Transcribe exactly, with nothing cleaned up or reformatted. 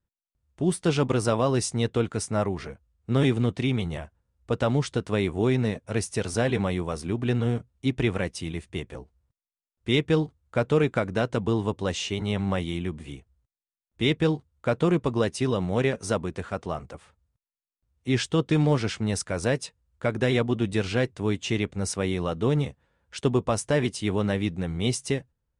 Пустошь образовалась не только снаружи, но и внутри меня, потому что твои воины растерзали мою возлюбленную и превратили в пепел. Пепел, который когда-то был воплощением моей любви. Пепел, который поглотило море забытых атлантов. И что ты можешь мне сказать, когда я буду держать твой череп на своей ладони, чтобы поставить его на видном месте,